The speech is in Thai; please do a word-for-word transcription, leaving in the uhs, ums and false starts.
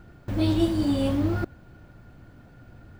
ไม่ได้ยิ้ม